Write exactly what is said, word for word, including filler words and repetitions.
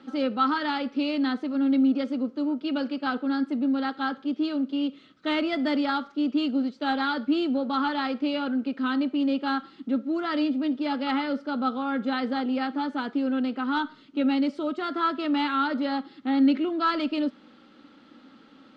से बाहर आए थे। न सिर्फ उन्होंने मीडिया से गुफ्तगू की बल्कि कारकुनान से भी मुलाकात की थी, उनकी खैरियत दरियाफ्त की थी। गुज़िश्ता रात भी वो बाहर आए थे और उनके खाने पीने का जो पूरा अरेंजमेंट किया गया है उसका बगौर जायजा लिया था। साथ ही उन्होंने कहा कि मैंने सोचा था कि मैं आज निकलूंगा लेकिन